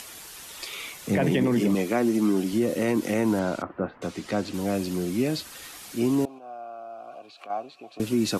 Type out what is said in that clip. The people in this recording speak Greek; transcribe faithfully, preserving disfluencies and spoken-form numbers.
Κάτι καινούργιο. Η μεγάλη δημιουργία, ένα από τα συστατικά της μεγάλης δημιουργίας είναι να ρισκάρεις και να ξεφύγεις από